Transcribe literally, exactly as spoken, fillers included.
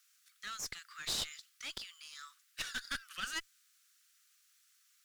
That was a good question. Thank you, Neil. Was it?